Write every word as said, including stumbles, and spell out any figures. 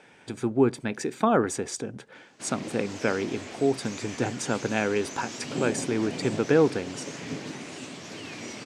of the wood makes it fire resistant, something very important in dense urban areas packed closely with timber buildings.